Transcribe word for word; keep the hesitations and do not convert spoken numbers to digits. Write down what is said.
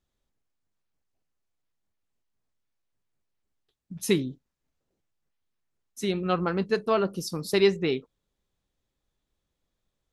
Sí, sí, normalmente todas las que son series de